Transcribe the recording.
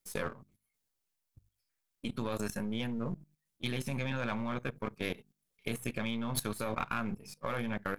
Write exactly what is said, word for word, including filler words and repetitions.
cero. Y tú vas descendiendo. Y le dicen camino de la muerte porque este camino se usaba antes. Ahora hay una carretera